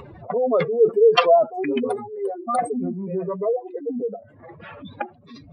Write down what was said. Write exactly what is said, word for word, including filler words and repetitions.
Uma, duas, três, quatro.